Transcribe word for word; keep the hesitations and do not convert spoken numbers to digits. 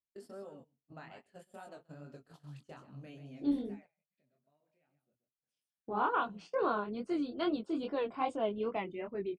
所有买特斯拉的朋友都跟我讲，每年嗯，整个包这样子。哇，是吗？你自己，那你自己个人开起来，你有感觉会比